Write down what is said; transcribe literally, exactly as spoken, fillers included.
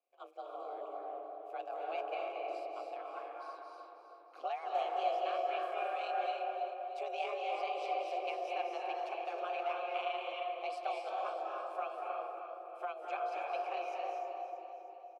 of the Lord for the wickedness of their hearts. Clearly, he is not referring to the accusations against them that they took their money back and they stole the cup from, from Joseph, because